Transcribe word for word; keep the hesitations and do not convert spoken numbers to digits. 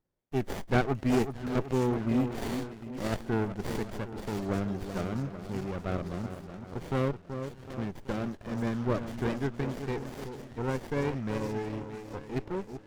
It's, that would be a couple weeks after the six episode run is done, maybe about a month or so, when it's done. And then what, Stranger Things hit, what did I say, May or April?